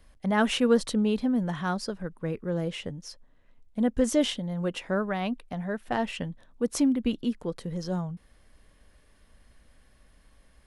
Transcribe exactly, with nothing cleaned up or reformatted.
and now she was to meet him in the house of her great relations, in a position in which her rank and her fashion would seem to be equal to his own.